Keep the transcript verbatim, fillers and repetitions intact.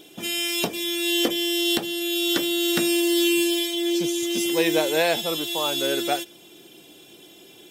Just, just leave that there. That'll be fine there. The bat